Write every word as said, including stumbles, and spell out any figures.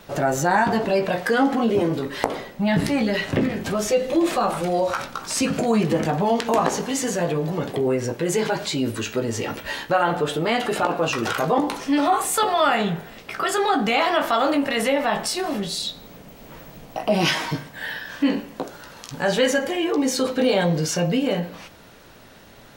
Atrasada para ir para Campo Lindo. Minha filha, você, por favor, se cuida, tá bom? Ó, se precisar de alguma coisa, preservativos, por exemplo, vai lá no posto médico e fala com a Júlia, tá bom? Nossa, mãe! Que coisa moderna, falando em preservativos. É. Às vezes até eu me surpreendo, sabia?